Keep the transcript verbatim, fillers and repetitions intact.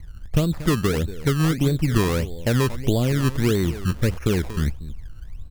Consider turning the empty door almost blind with rage and frustration.